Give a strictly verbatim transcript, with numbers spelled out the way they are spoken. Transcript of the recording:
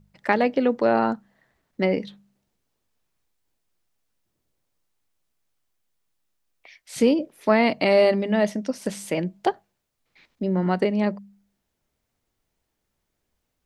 escala que lo pueda medir. Sí, fue en mil novecientos sesenta. Mi mamá tenía